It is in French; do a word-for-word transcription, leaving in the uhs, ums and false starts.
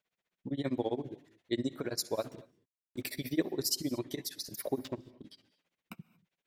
William Broad et Nicholas Wade écrivirent aussi une enquête sur cette fraude scientifique.